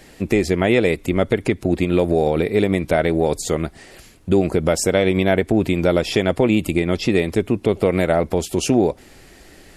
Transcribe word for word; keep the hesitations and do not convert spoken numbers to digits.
Intese mai eletti, ma perché Putin lo vuole, elementare Watson. Dunque basterà eliminare Putin dalla scena politica in Occidente e tutto tornerà al posto suo.